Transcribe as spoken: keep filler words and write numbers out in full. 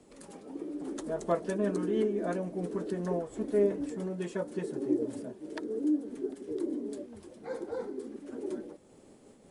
Iar partenerul ei are un confort de nouă sute și unul de șapte sute.